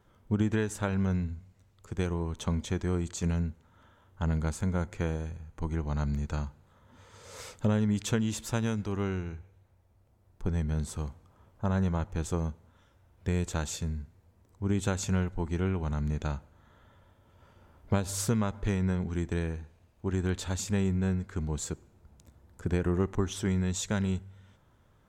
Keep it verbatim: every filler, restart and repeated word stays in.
우리들의 삶은 그대로 정체되어 있지는 않은가 생각해 보길 원합니다. 하나님, 이천이십사 년도를 보내면서 하나님 앞에서 내 자신, 우리 자신을 보기를 원합니다. 말씀 앞에 있는 우리들의, 우리들 자신에 있는 그 모습 그대로를 볼 수 있는 시간이